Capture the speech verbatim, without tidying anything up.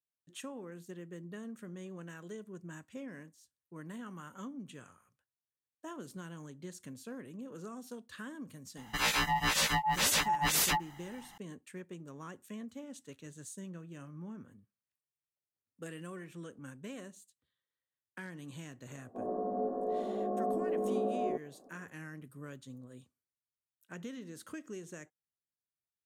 The chores that had been done for me when I lived with my parents were now my own job. That was not only disconcerting, it was also time-consuming. That time could be better spent tripping the light fantastic as a single young woman. But in order to look my best, ironing had to happen. For quite a few years, I ironed grudgingly. I did it as quickly as I